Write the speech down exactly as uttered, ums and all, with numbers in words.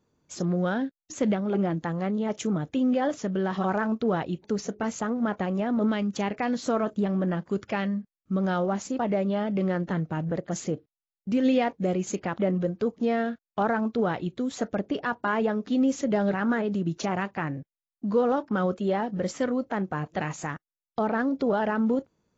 Semua sedang lengan tangannya, cuma tinggal sebelah orang tua itu sepasang matanya memancarkan sorot yang menakutkan, mengawasi padanya dengan tanpa berkesit. Dilihat dari sikap dan bentuknya, orang tua itu seperti apa yang kini sedang ramai dibicarakan. Golok mau, Tia berseru tanpa terasa. Orang tua rambut